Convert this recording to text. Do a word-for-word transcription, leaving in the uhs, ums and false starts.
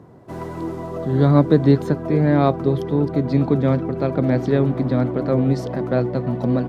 यहाँ पे देख सकते हैं आप दोस्तों कि जिनको जांच पड़ताल का मैसेज है उनकी जांच पड़ताल उन्नीस अप्रैल तक मुकम्मल